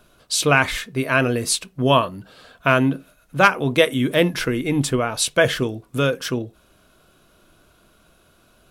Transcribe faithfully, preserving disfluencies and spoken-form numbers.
slash the analyst one. And that will get you entry into our special virtual